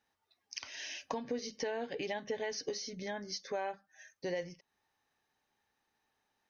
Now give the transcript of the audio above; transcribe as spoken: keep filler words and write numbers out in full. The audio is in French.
Compositeur, il intéresse aussi bien l'histoire de la littérature